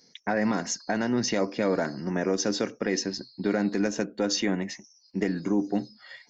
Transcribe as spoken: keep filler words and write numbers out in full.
Además, han anunciado que habrá numerosas sorpresas durante las actuaciones del grupo